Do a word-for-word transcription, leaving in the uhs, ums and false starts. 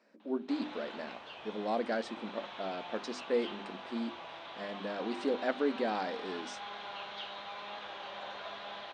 we're deep right now. We have a lot of guys who can uh, participate and compete, and uh, we feel every guy is